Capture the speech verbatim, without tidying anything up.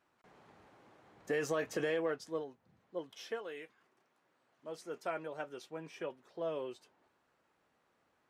Days like today where it's a little, little chilly, most of the time you'll have this windshield closed.